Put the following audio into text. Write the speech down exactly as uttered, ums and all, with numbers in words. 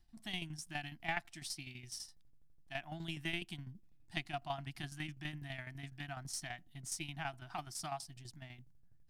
things that an actor sees that only they can pick up on because they've been there and they've been on set and seen how the how the sausage is made.